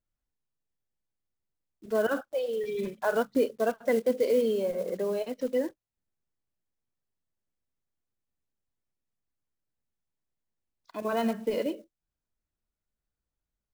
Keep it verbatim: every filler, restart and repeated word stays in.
جربتي قربتي جربتي قبل كده تقري روايات وكده؟ ولا انك تقري؟